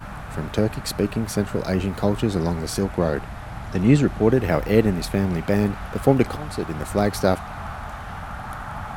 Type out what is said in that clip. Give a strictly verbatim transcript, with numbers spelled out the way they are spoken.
from Turkic-speaking Central Asian cultures along the Silk Road. The news reported how Ed and his family band performed a concert in the Flagstaff